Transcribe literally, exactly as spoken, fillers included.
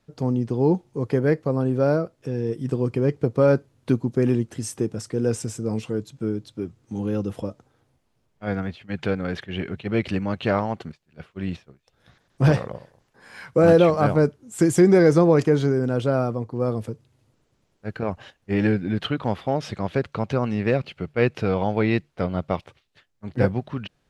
ton hydro au Québec pendant l'hiver, euh, Hydro-Québec peut pas te couper l'électricité parce que là, ça c'est dangereux. Tu peux, tu peux mourir de froid. Ouais, non, mais tu m'étonnes. Ouais, est-ce que j'ai au Québec les moins quarante, mais c'était de la folie, ça aussi. Oh Ouais. là là. Ah, Ouais, tu non, en meurs. fait, c'est c'est une des raisons pour lesquelles j'ai déménagé à Vancouver, en fait. D'accord. Et le, le truc en France, c'est qu'en fait, quand tu es en hiver, tu peux pas être euh, renvoyé de ton appart. Donc, tu as Ouais. beaucoup de gens